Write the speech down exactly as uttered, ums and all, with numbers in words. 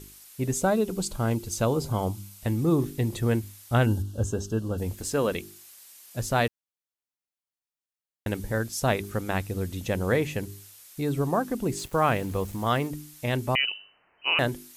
he decided it was time to sell his home and move into an unassisted living facility. Aside from an impaired sight from macular degeneration, he is remarkably spry in both mind and body, and